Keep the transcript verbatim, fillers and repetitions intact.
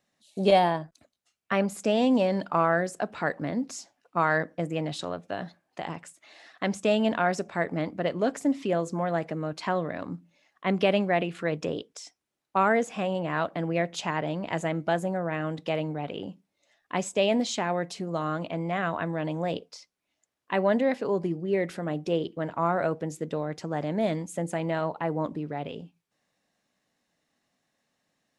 Yeah. I'm staying in R's apartment. R is the initial of the, the X. I'm staying in R's apartment, but it looks and feels more like a motel room. I'm getting ready for a date. R is hanging out and we are chatting as I'm buzzing around getting ready. I stay in the shower too long and now I'm running late. I wonder if it will be weird for my date when R opens the door to let him in, since I know I won't be ready.